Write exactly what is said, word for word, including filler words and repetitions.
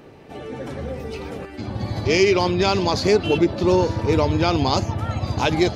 এই রমজান মাসের পবিত্র এই রমজান মাস আজকে